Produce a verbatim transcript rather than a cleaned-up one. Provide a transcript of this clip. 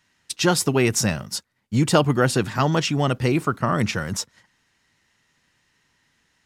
It's just the way it sounds. You tell Progressive how much you want to pay for car insurance,